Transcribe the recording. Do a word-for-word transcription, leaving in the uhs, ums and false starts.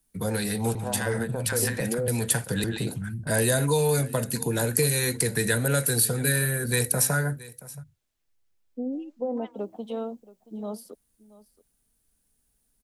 Bueno, y hay Ah, muchas, hay hay muchas muchas series series también, también. muchas películas. ¿Hay algo en particular que, que te llame la atención de, de esta saga? Y bueno, creo que yo no